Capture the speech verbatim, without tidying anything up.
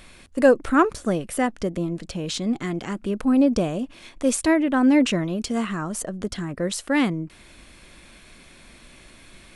The goat promptly accepted the invitation, and at the appointed day, they started on their journey to the house of the tiger's friend.